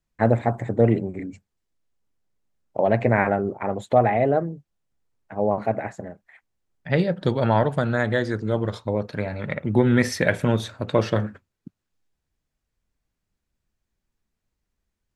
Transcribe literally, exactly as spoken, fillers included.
هدف حتى في الدوري الانجليزي، ولكن على على مستوى العالم هو خد احسن هدف. هي بتبقى معروفة إنها جايزة جبر خواطر، يعني جون ميسي ألفين وتسعتاشر